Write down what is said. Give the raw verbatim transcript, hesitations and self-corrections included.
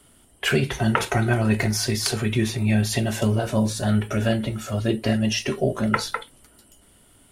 Treatment primarily consists of reducing eosinophil levels and preventing further damage to organs.